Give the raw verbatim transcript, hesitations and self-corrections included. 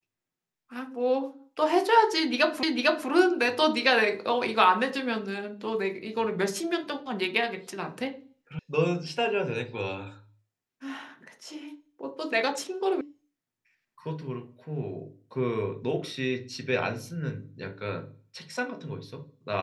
아 뭐 또 해 줘야지. 네가 부르 네가 부르는데 또 네가 내 어 이거 안 해 주면은 또 내 이거를 몇십 년 동안 얘기하겠지 나한테? 너는 시달려도 되는 거야. 아 그치. 뭐 또 내가 친구를 그것도 그렇고 그 너 혹시 집에 안 쓰는 약간 책상 같은 거 있어? 나